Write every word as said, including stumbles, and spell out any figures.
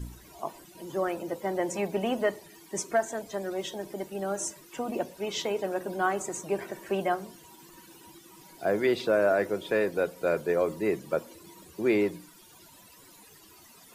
of enjoying independence. You believe that this present generation of Filipinos truly appreciate and recognize this gift of freedom? I wish uh, I could say that uh, they all did, but we